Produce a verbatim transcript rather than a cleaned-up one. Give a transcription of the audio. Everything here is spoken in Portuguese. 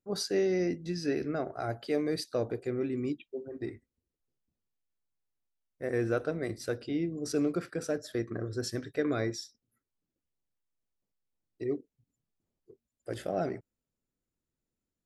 você dizer, não, aqui é o meu stop, aqui é o meu limite, vou vender. É, exatamente. Só que você nunca fica satisfeito, né? Você sempre quer mais. Eu, pode falar, amigo.